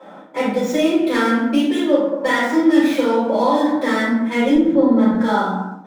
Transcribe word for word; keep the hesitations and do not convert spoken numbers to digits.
At the same time, people were passing a shop all the time heading for Mecca.